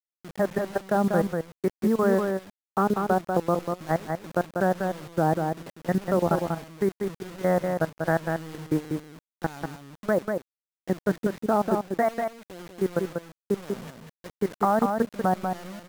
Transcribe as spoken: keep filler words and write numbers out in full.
had been discovered if you were on the bus below night, but rather driving, and so on, creepy dead, but rather to be raped. And so she saw the same, she was she'd already put my mind